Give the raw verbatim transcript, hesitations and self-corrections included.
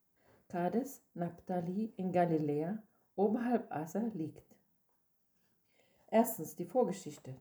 Kades Naphtali in Galiläa oberhalb Aser liegt. Erstens die Vorgeschichte.